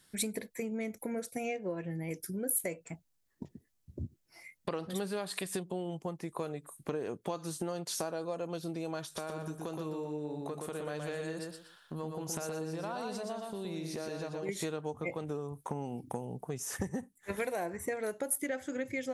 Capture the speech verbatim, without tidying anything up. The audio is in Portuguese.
os entretenimentos como eles têm agora, né? É tudo uma seca. Pronto, mas, mas eu acho que é sempre um ponto icónico. Podes não interessar agora, mas um dia mais tarde, quando, quando forem mais velhas, vão começar a dizer: ah, já já fui, e já, já vão encher a boca é. quando, com, com, com isso. É verdade, isso é verdade. Pode-se tirar fotografias lá